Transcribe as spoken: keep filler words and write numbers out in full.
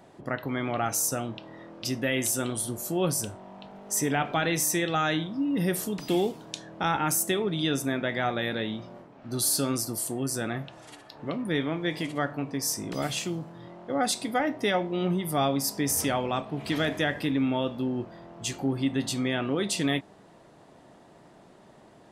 para comemoração de dez anos do Forza, se ele aparecer lá e refutou a, as teorias, né, da galera aí, dos fãs do Forza, né? Vamos ver, vamos ver o que, que vai acontecer. Eu acho, eu acho que vai ter algum rival especial lá, porque vai ter aquele modo de corrida de meia-noite, né?